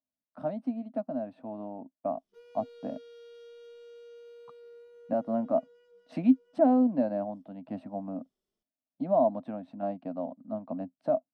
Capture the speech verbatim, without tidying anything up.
噛みちぎりたくなる衝動があって、で、あとなんか、ちぎっちゃうんだよね、本当に消しゴム。今はもちろんしないけど、なんかめっちゃ